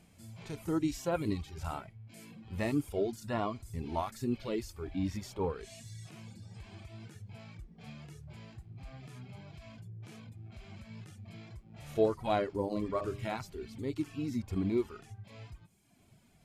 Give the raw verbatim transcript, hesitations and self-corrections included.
to thirty-seven inches high, then folds down and locks in place for easy storage. Four quiet rolling rubber casters make it easy to maneuver.